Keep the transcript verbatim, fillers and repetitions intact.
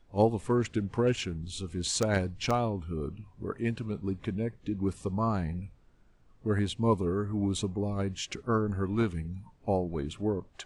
All the first impressions of his sad childhood were intimately connected with the mine, where his mother, who was obliged to earn her living, always worked.